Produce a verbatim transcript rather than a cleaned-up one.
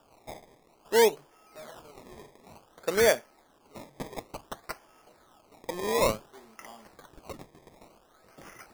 Ooh. Come here. What?